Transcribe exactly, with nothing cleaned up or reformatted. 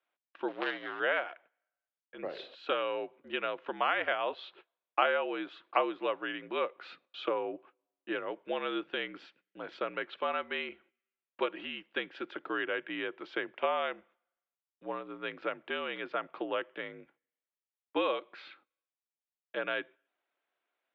for where you're at. And right. so, you know, for my house, I always, I always love reading books. So, you know, one of the things, my son makes fun of me, but he thinks it's a great idea at the same time. One of the things I'm doing is I'm collecting books, and I